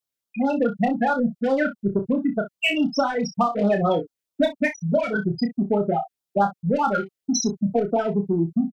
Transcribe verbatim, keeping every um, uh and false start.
And they're ten-pound and stronger with the pushes of any size copperhead hoe. Quick Fix water to sixty-four thousand. That's water to sixty-four thousand for your